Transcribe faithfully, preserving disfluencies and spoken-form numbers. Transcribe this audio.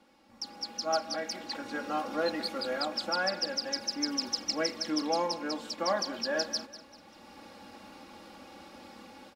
Not make it because they're not ready for the outside, and if you wait too long, they'll starve to death.